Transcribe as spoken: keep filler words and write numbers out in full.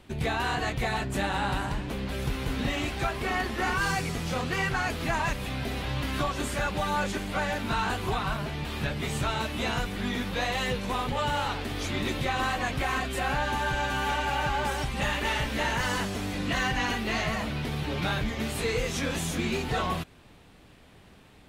Cada kata, l'école quelle blague, j'en ai ma claque. Quand je serai à moi, je ferai ma loi. La vie sera bien plus belle, crois-moi. Je suis le Cada Kata. Na na na, na na na. Pour m'amuser, je suis dans